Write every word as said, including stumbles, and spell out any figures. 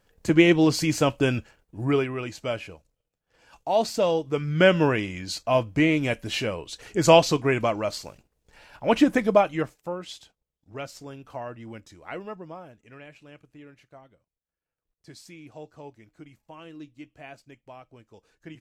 to be able to see something really, really special. Also, the memories of being at the shows is also great about wrestling. I want you to think about your first wrestling card you went to. I remember mine, International Amphitheater in Chicago, to see Hulk Hogan. Could he finally get past Nick Bockwinkel? Could he